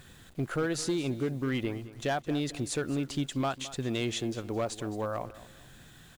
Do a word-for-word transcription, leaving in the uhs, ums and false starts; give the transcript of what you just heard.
In courtesy and good breeding, Japanese can certainly teach much to the nations of the Western world.